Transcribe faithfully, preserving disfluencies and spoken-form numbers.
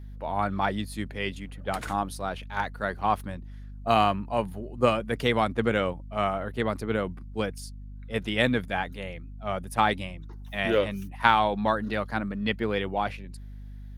on my YouTube page, youtube.com slash at Craig Hoffman, um, of the the Kayvon Thibodeau uh, or Kayvon Thibodeau blitz at the end of that game, uh, the tie game, and, yeah. and how Martindale kind of manipulated Washington's